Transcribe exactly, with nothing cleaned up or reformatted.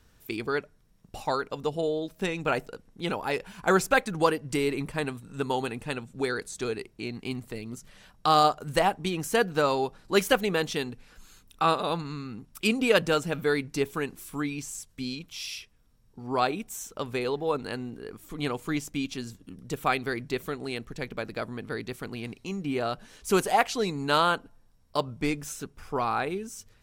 favorite part of the whole thing, but I, you know, I, I respected what it did in kind of the moment and kind of where it stood in, in things. Uh, that being said, though, like Stephanie mentioned, um, India does have very different free speech rights available, and, and you know, free speech is defined very differently and protected by the government very differently in India. So it's actually not a big surprise